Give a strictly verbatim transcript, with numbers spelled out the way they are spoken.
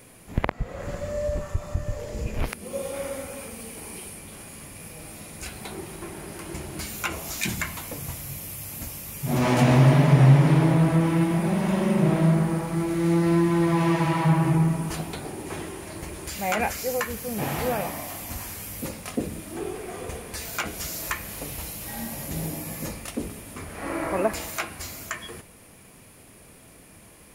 没了，最后就剩一个了。好了。